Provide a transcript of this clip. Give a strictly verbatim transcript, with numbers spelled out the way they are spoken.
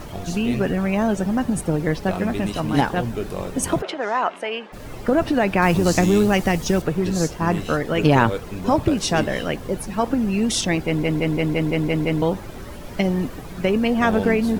Maybe, but in reality, it's like, I'm not going to steal your stuff. You're not going to steal my stuff. Just help each other out. Say, go up to that guy who's like, I really like that joke, but here's another tag for it. Like, yeah. help each other. Like, it's helping you strengthen and and and and and and and they may have a great new